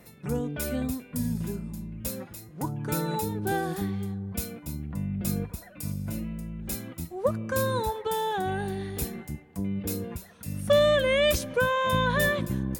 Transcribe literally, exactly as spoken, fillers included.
broken and blue, walk on by, walk on by. Foolish bride,